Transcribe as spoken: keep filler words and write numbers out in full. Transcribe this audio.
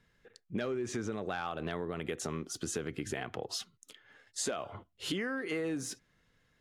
no, this isn't allowed. And then we're going to get some specific examples. So here is